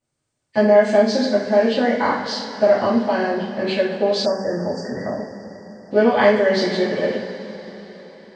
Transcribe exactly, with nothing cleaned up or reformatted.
And their offenses are predatory acts that are unplanned and show poor self-impulse control. Little anger is exhibited.